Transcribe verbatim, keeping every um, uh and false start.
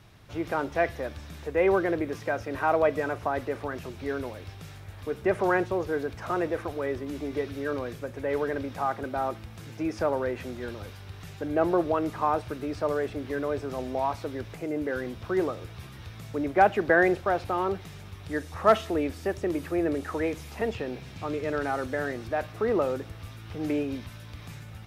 G-Con Tech Tips. Today we're going to be discussing how to identify differential gear noise. With differentials, there's a ton of different ways that you can get gear noise, but today we're going to be talking about deceleration gear noise. The number one cause for deceleration gear noise is a loss of your pinion bearing preload. When you've got your bearings pressed on, your crush sleeve sits in between them and creates tension on the inner and outer bearings. That preload can be